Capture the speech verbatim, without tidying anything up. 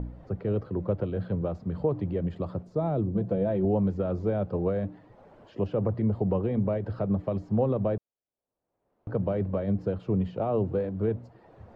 סכרת חלוקת הלחם והסמיכות, הגיע משלחת צה"ל, באמת היה אירוע מזעזע, אתה רואה שלושה בתים מחוברים, בית אחד נפל שמאלה, בית, הבית באמצע איכשהו נשאר, ובאמת